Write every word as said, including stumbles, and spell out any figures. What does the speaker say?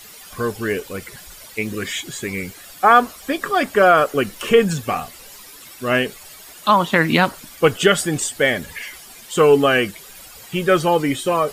appropriate, like, English singing. Um, think like, uh, like Kids Bop, right? Oh, sure, yep. But just in Spanish. So, like, he does all these songs.